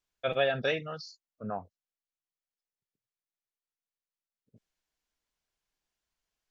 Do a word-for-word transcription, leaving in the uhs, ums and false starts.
Ryan Reynolds o no.